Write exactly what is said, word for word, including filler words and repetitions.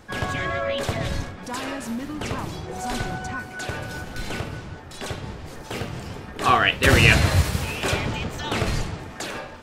Regeneration. Dire's middle tower is under attack. Alright, there we go.